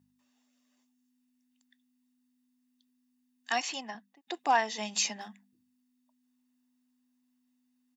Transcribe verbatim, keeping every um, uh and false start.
афина ты тупая женщина